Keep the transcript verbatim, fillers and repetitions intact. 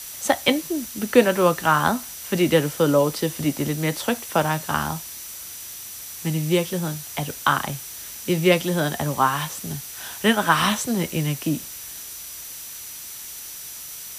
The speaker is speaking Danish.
så enten begynder du at græde, fordi det har du fået lov til, fordi det er lidt mere trygt for dig at græde. Men i virkeligheden er du ej. I virkeligheden er du rasende. Og den rasende energi,